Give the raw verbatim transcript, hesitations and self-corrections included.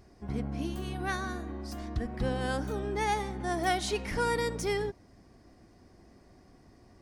Pippi Runs, the girl who never heard she couldn't do